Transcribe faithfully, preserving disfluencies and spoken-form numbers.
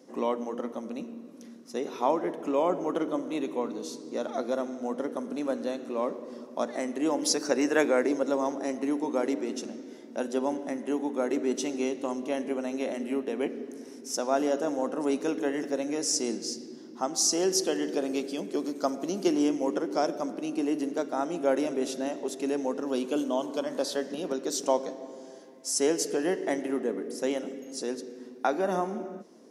Claude motor company, सही। How did Claude motor company record this? यार अगर हम मोटर कंपनी बन जाएं क्लॉड और एंड्रयू हमसे खरीद रहा है गाड़ी, मतलब हम एंड्रयू को गाड़ी बेच रहे हैं। यार जब हम एंड्रयू को गाड़ी बेचेंगे तो हम क्या एंट्री बनाएंगे? Andrew debit. सवाल ये आता है मोटर व्हीकल क्रेडिट करेंगे सेल्स, हम सेल्स क्रेडिट करेंगे। क्यों? क्योंकि कंपनी के लिए, मोटर कार कंपनी के लिए जिनका काम ही गाड़ियाँ बेचना है, उसके लिए motor vehicle non current asset नहीं है बल्कि स्टॉक है। सेल्स क्रेडिट एंड्रयू डेबिट, सही है ना? सेल्स। अगर हम